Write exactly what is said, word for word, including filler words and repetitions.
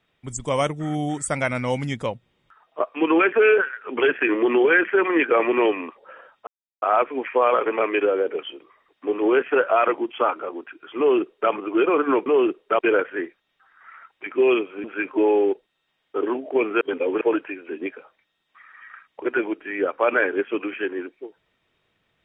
mudziko wavari kusangana nawo munyika umu? Munhu wese blessing, munhu wese munyika munomu haasi kufara nemamiriro akaita zvinhu. Munhu wese ari kutsvaga kuti zvino dambudziko iro rinopera sei, because dambudziko riri kukonzera politics dzenyika, kwete kuti hapana here solution iripo.